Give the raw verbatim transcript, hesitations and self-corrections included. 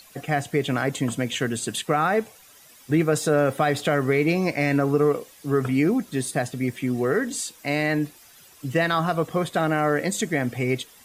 podcast page on iTunes, make sure to subscribe. Leave us a five-star rating and a little review. Just has to be a few words. And then I'll have a post on our Instagram page